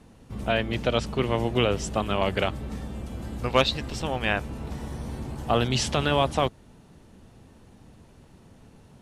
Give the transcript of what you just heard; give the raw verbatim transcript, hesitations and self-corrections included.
Ej, mi teraz kurwa w ogóle stanęła gra. No właśnie to samo miałem. Ale mi stanęła całkiem.